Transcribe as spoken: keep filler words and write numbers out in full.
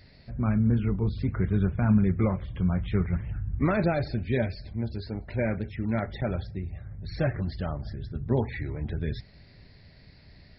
My miserable secret is a family blot to my children. Might I suggest, Mister Sinclair, that you now tell us the circumstances that brought you into this